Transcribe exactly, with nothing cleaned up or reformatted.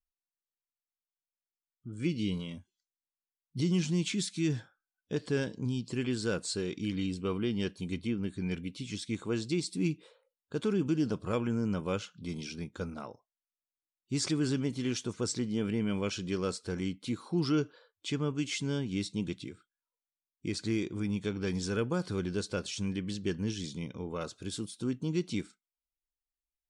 Введение. Денежные чистки – это нейтрализация или избавление от негативных энергетических воздействий, которые были направлены на ваш денежный канал. Если вы заметили, что в последнее время ваши дела стали идти хуже, чем обычно, есть негатив. Если вы никогда не зарабатывали достаточно для безбедной жизни, у вас присутствует негатив.